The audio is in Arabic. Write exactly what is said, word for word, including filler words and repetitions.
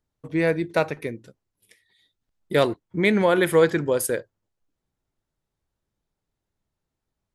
فيها دي بتاعتك انت. يلا، مين مؤلف رواية البؤساء؟